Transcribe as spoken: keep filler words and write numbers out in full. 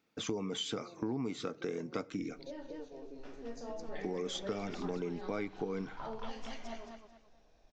Suomessa lumisateen takia. Puolestaan monin paikoin